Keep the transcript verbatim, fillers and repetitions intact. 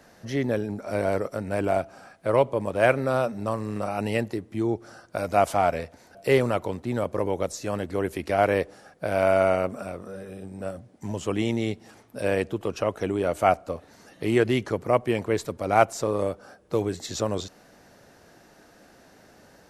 Oggi nel, eh, nella Europa moderna non ha niente più eh, da fare. È una continua provocazione glorificare eh, Mussolini e eh, tutto ciò che lui ha fatto. E io dico, proprio in questo palazzo dove ci sono